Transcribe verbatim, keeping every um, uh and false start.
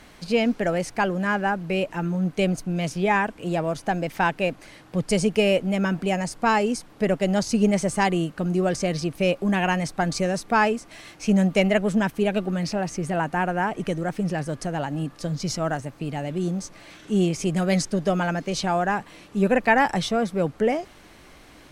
gent, però ve escalonada, ve amb un temps més llarg i llavors també fa que potser sí que anem ampliant espais, però que no sigui necessari, com diu el Sergi, fer una gran expansió d'espais, sinó entendre que és una fira que comença a les sis de la tarda i que dura fins a les dotze de la nit. Són sis hores de fira de vins i si no vens tothom a la mateixa hora, i jo crec que ara això es veu ple.